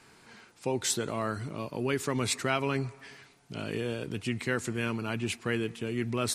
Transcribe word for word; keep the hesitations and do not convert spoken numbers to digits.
folks that are uh, away from us traveling, uh, yeah, that you'd care for them. And I just pray that uh, you'd bless